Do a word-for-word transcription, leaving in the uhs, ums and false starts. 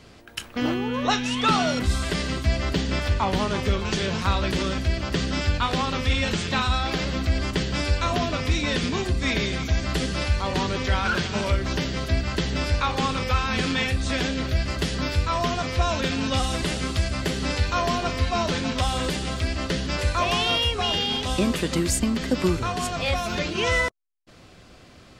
Let's go! I wanna go to Hollywood. I wanna be a star. I wanna be in movies. I wanna drive a Porsche. I wanna buy a mansion. I wanna fall in love. I wanna fall in love. I wanna fall in love. Introducing Caboodles. It's for you.